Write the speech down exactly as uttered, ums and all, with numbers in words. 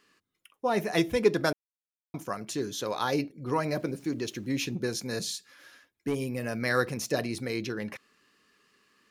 Well, I, th- I think it depends where I'm from too. So I, growing up in the food distribution business, being an American studies major in